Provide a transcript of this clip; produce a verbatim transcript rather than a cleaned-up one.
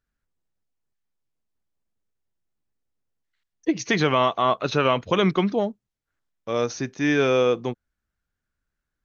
Tu sais que tu sais que j'avais un, un- j'avais un problème comme toi, hein. Euh, c'était euh, donc